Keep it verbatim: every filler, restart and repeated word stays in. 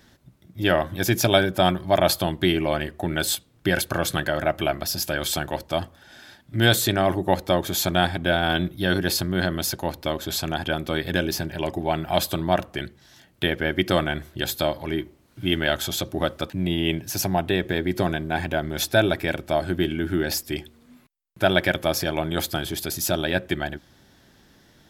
Joo, ja sitten se laitetaan varastoon piiloon, kunnes Pierce Brosnan käy räpläämässä sitä jossain kohtaa. Myös siinä alkukohtauksessa nähdään, ja yhdessä myöhemmässä kohtauksessa nähdään toi edellisen elokuvan Aston Martin D P viisi, josta oli viime jaksossa puhetta, niin se sama D P viisi nähdään myös tällä kertaa hyvin lyhyesti. Tällä kertaa siellä on jostain syystä sisällä jättimäinen.